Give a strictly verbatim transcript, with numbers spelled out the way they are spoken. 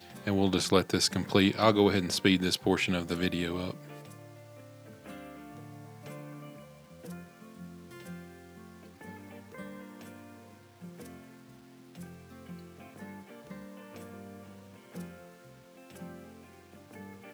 and we'll just let this complete. I'll go ahead and speed this portion of the video up.